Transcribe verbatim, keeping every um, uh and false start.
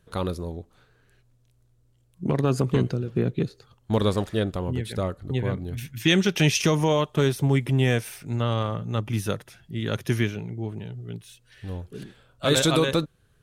Kanę znowu. Morda zamknięta lepiej jak jest. Morda zamknięta ma nie być, wiem, tak, dokładnie. Wiem. wiem, że częściowo to jest mój gniew na, na Blizzard i Activision głównie, więc... No. A ale, jeszcze ale... do, do,